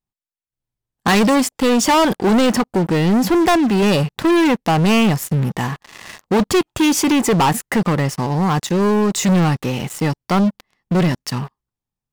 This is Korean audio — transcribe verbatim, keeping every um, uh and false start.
아이돌 스테이션 오늘 첫 곡은 손담비의 토요일 밤에 였습니다. 오티티 시리즈 마스크 걸에서 아주 중요하게 쓰였던 노래였죠.